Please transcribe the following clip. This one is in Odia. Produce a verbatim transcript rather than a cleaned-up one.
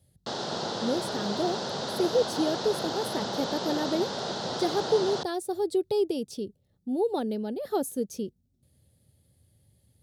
ମୋ ସାଙ୍ଗ ସେହି ଝିଅଟି ସହ ସାକ୍ଷାତ କଲାବେଳେ, ଯାହାକୁ ମୁଁ ତା' ସହ ଜୁଟେଇ ଦେଇଛି, ମୁଁ ମନେ ମନେ ହସୁଛି।